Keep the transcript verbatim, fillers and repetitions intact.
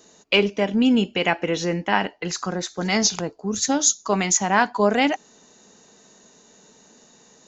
El termini per a presentar els corresponents recursos començarà a córrer